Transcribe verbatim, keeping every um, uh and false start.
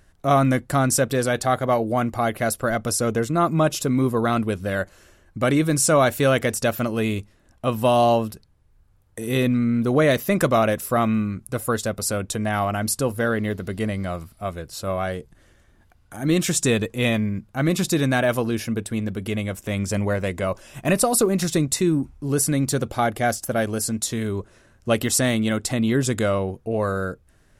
Uh, and the concept is I talk about one podcast per episode. There's not much to move around with there. But even so, I feel like it's definitely evolved in the way I think about it from the first episode to now. And I'm still very near the beginning of, of it. So I, I'm interested in I'm interested in that evolution between the beginning of things and where they go. And it's also interesting, too, listening to the podcast that I listened to, like you're saying, you know, ten years ago or